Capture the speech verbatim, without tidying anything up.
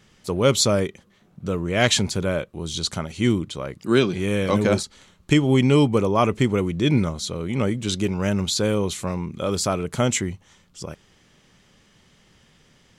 the website, the reaction to that was just kind of huge. Like, really? Yeah. Okay. It was people we knew, but a lot of people that we didn't know. So, you know, you're just getting random sales from the other side of the country. It's like,